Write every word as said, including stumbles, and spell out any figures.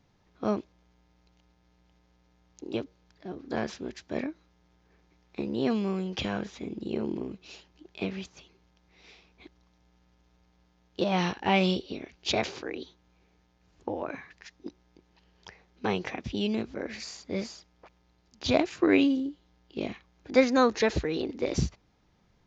Um, yep, oh, that's much better. And you're moving cows and you're moving everything. Yeah, I hear Jeffrey for Minecraft Universe is Jeffrey. Yeah, but there's no Jeffrey in this.